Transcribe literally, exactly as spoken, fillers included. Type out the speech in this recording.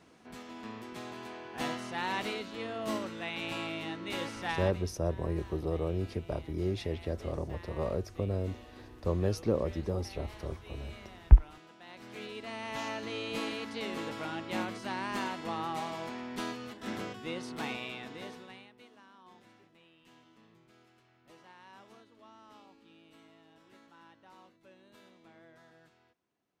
شاید به سرمایه گذارانی که بقیه شرکت ها را متقاعد کنند تا مثل آدیداس رفتار کنند.